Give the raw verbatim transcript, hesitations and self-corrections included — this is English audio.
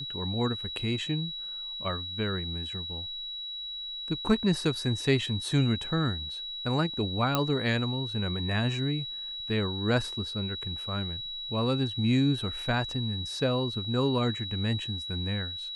or mortification are very miserable. The quickness of sensation soon returns, and like the wilder animals in a menagerie, they are restless under confinement, while others muse or fatten in cells of no larger dimensions than theirs.